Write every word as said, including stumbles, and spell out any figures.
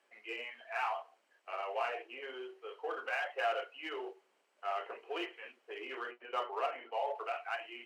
game out. Uh, Wyatt Hughes, the quarterback, had a few uh, completions. He ended up running the ball for about ninety-eight